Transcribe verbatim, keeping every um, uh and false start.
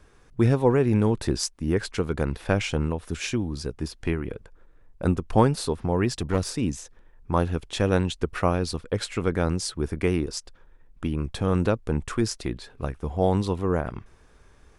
We have already noticed the extravagant fashion of the shoes at this period, and the points of Maurice de Bracy's might have challenged the prize of extravagance with the gayest, being turned up and twisted like the horns of a ram.